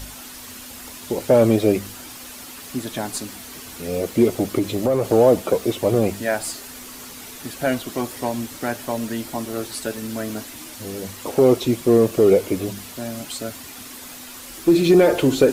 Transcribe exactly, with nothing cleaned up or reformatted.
What firm is he? He's a Jansen. Yeah, beautiful pigeon. Wonderful Ivecock, this one, isn't he? Yes. His parents were both from bred from the Ponderosa stud in Weymouth. Yeah. Quality through and through, that pigeon. Very much so. This is your natural sex.